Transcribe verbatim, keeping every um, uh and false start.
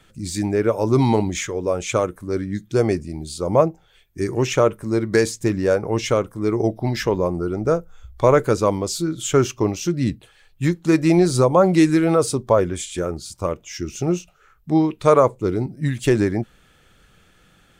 izinleri alınmamış olan şarkıları yüklemediğiniz zaman e, o şarkıları besteleyen, o şarkıları okumuş olanların da para kazanması söz konusu değil. Yüklediğiniz zaman geliri nasıl paylaşacağınızı tartışıyorsunuz. Bu tarafların, ülkelerin